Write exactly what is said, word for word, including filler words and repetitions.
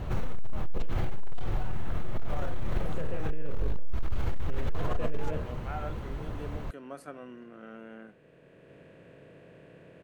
انت هتعمل ايه لو كده؟ يعني انت هتعمل ايه بقى؟ لو معايا ألف جنيه دي ممكن مثلا